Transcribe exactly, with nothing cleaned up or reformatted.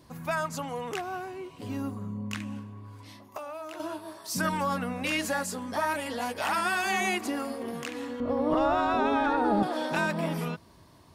I found someone like you, oh, someone who needs that somebody like I do. Oh, I can